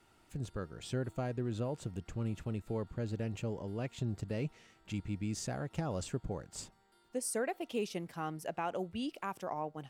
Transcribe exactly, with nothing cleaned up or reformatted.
Raffensperger certified the results of the twenty twenty-four presidential election today. G P B's Sarah Callis reports. The certification comes about a week after all one